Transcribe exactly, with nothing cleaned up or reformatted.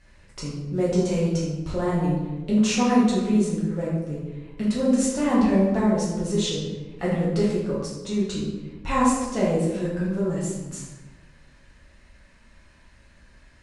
meditating, planning, and trying to reason correctly, and to understand her embarrassed position and her difficult duty, past the days of her convalescence.